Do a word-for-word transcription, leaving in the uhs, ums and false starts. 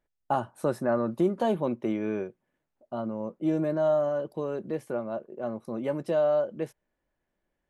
あ、そうですね。あの、ディンタイフォンっていう、あの、有名な、こう、レストランが、あの、その、ヤムチャレス